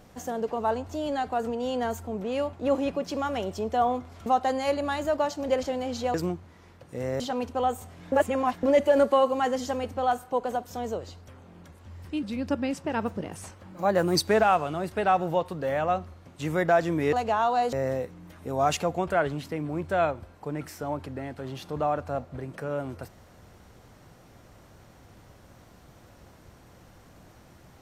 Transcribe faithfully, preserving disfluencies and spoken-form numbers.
conversando com a Valentina, com as meninas, com o Bill e o Rico ultimamente. Então, volta nele, mas eu gosto muito dele, tem energia mesmo. É... Justamente pelas... bonitando um pouco, mas é justamente pelas poucas opções hoje. Lindinho também esperava por essa. Olha, não esperava, não esperava o voto dela, de verdade mesmo. O legal é... é... Eu acho que é o contrário, a gente tem muita conexão aqui dentro, a gente toda hora tá brincando, tá...